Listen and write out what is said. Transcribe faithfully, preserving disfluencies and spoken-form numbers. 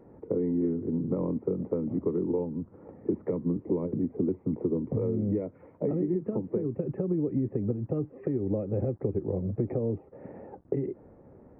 telling you in no uncertain terms you've got it wrong, this government's likely to listen to them. So, mm. yeah. I mean, it, it does feel, t tell me what you think, but it does feel like they have got it wrong, because it,